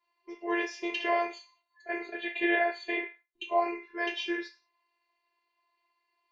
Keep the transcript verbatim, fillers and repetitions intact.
born at Saint John's and was educated at Saint Bonaventure's.